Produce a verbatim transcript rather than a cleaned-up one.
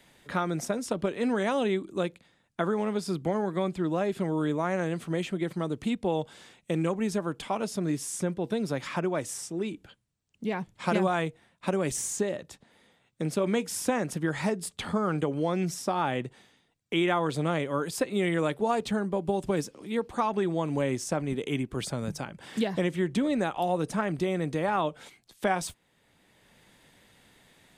common sense stuff. But in reality, like, every one of us is born, we're going through life, and we're relying on information we get from other people, and nobody's ever taught us some of these simple things, like, how do I sleep? Yeah. How yeah. do I how do I sit? And so it makes sense if your head's turned to one side eight hours a night, or you know, you're like, well, I turn both ways. You're probably one way seventy to eighty percent of the time. Yeah. And if you're doing that all the time, day in and day out, fast